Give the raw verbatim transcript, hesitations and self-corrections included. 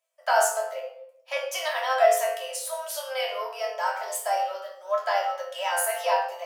ಆಸ್ಪತ್ರೆ ಹೆಚ್ಚಿನ ಹಣ ಗಳಿಸಕ್ಕೆ ಸುಮ್ ಸುಮ್ನೆ ರೋಗಿಯನ್ನ ದಾಖಲಿಸ್ತಾ ಇರೋದನ್ನ ನೋಡ್ತಾ ಇರೋದಕ್ಕೆ ಅಸಹ್ಯ ಆಗ್ತಿದೆ.